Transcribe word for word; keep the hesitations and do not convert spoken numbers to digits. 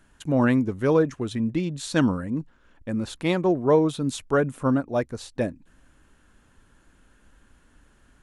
This morning the village was indeed simmering, and the scandal rose and spread from it like a stench.